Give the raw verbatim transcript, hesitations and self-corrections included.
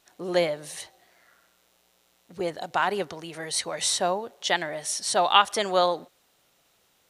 live with a body of believers who are so generous. So often we'll